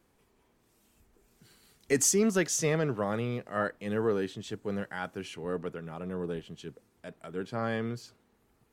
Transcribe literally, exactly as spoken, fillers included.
It seems like Sam and Ronnie are in a relationship when they're at the shore, but they're not in a relationship at other times.